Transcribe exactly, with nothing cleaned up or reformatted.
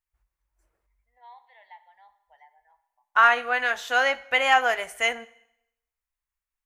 No, pero la conozco, la conozco. Ay, bueno, yo de preadolescente